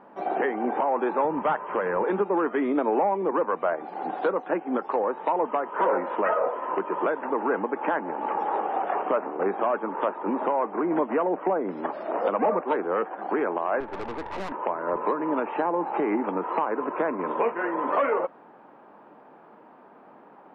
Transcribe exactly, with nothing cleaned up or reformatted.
King followed his own back trail into the ravine and along the riverbank, instead of taking the course followed by Curly's sled, which had led to the rim of the canyon. Presently, Sergeant Preston saw a gleam of yellow flames, and a moment later realized that it was a campfire burning in a shallow cave in the side of the canyon. Looking!